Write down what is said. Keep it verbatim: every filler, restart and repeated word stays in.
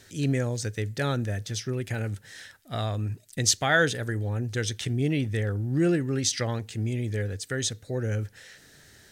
emails that they've done that just really kind of um, inspires everyone. There's a community there, really, really strong community there that's very supportive.